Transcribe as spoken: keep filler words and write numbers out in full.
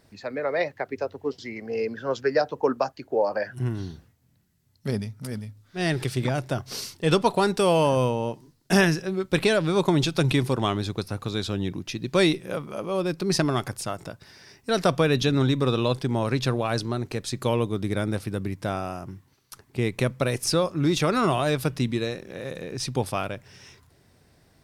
Dice, almeno a me è capitato così, mi, mi sono svegliato col batticuore. Mm. Vedi, vedi. Man, che figata. E dopo quanto... perché avevo cominciato anche a informarmi su questa cosa dei sogni lucidi, poi avevo detto mi sembra una cazzata. In realtà poi leggendo un libro dell'ottimo Richard Wiseman, che è psicologo di grande affidabilità, che, che apprezzo, lui diceva no no è fattibile, eh, si può fare.